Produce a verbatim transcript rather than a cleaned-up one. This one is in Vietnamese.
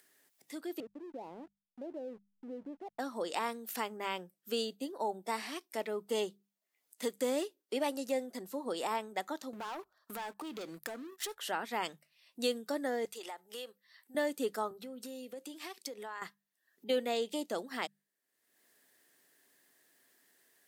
Thưa quý vị khán giả, mới đây, nhiều du khách ở Hội An phàn nàn vì tiếng ồn ca hát karaoke. Thực tế, Ủy ban Nhân dân thành phố Hội An đã có thông báo và quy định cấm rất rõ ràng, nhưng có nơi thì làm nghiêm, nơi thì còn du di với tiếng hát trên loa. Điều này gây tổn hại